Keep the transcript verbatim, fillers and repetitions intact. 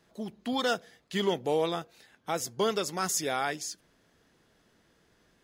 cultura quilombola, as bandas marciais.